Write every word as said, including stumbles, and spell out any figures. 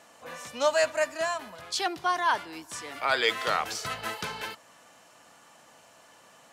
Новая программа. Чем порадуете? Аликапс.